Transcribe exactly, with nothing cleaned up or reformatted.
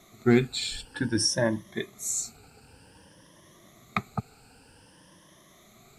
Bridge to the sand pits.